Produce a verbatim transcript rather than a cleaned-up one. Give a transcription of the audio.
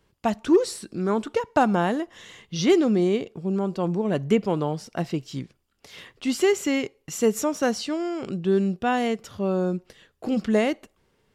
pas tous, mais en tout cas pas mal, j'ai nommé, roulement de tambour, la dépendance affective. Tu sais, c'est cette sensation de ne pas être euh, complète